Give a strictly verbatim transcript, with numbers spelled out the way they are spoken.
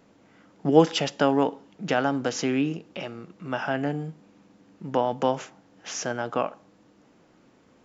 Worcester Road Jalan Berseri and Maghain Aboth Synagogue